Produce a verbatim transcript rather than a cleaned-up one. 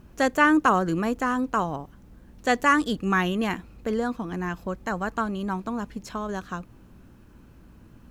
จะจ้างต่อหรือไม่จ้างต่อจะจ้างอีกไหมเนี่ยเป็นเรื่องของอนาคตแต่ว่าตอนนี้น้องต้องรับผิดชอบแล้วครับ